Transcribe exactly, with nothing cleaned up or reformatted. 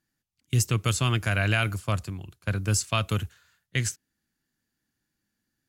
Este o persoană care aleargă foarte mult, care dă sfaturi extra